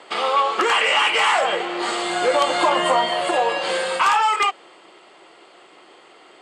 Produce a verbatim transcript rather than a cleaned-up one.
Ready again! You know where we come from?